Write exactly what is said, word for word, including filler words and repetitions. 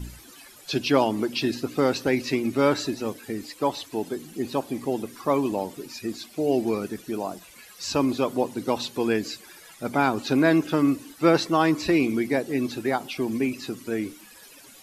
to John, which is the first eighteen verses of his gospel, but it's often called the prologue. It's his foreword, if you like, sums up what the gospel is about. And then from verse nineteen, we get into the actual meat of the